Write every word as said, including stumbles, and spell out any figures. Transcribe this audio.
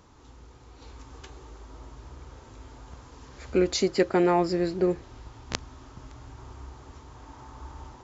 включите канал звезду